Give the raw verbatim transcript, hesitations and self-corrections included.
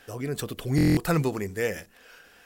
여기는 저도 동의 못하는 부분인데